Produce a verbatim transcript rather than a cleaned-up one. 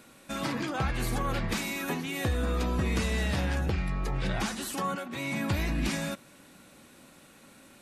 I just wanna be with you, yeah. I just wanna be with you.